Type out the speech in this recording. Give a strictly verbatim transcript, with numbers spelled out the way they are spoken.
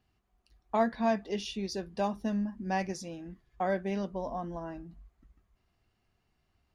Archived issues of "Dothan Magazine" are available online.